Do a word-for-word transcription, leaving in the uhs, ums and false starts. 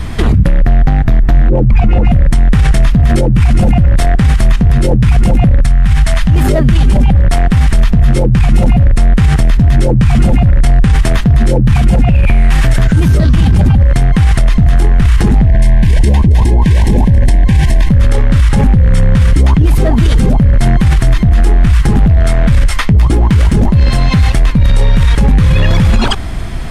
Mister V. Mister V. Mister V.